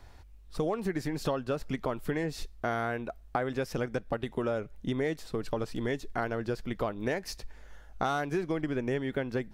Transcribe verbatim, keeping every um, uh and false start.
So once it is installed, just click on finish, and I will just select that particular image. So it's called as image, and I will just click on next, and this is going to be the name. You can